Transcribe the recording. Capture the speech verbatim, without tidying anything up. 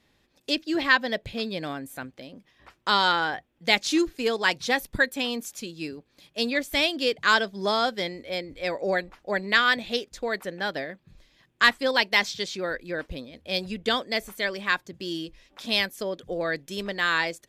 if you have an opinion on something uh, that you feel like just pertains to you, and you're saying it out of love and, and or, or, or non-hate towards another, I feel like that's just your, your opinion. And you don't necessarily have to be canceled or demonized